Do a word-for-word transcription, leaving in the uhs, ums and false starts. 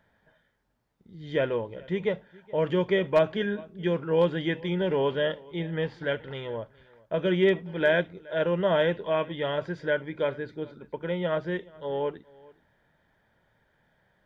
Yellow हो गया, ठीक है। और जो कि बाकी जो रोज है, ये तीनों रोज हैं, इनमें सिलेक्ट नहीं हुआ। अगर ये ब्लैक एरो ना आए तो आप यहाँ से सिलेक्ट भी कर सकते, इसको पकड़ें यहाँ से और